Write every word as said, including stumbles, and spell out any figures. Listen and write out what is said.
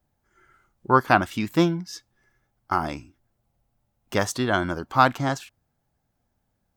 Work on a few things. I guested on another podcast.